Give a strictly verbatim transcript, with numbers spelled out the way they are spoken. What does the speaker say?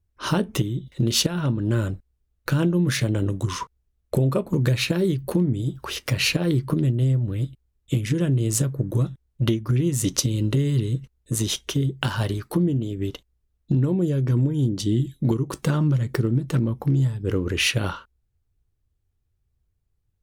Hati ni shaaha munaana kandi omushana nigujwa. Kwonka kuruga shaaha ikumi kuhika shaaha ikumi n'emwe enjura neeza kugwa diguri zikyendere zihike ahari ikumi n'ibiri. N'omuyaga mwingi gurikutambura kilomita makumi abiri buri shaaha.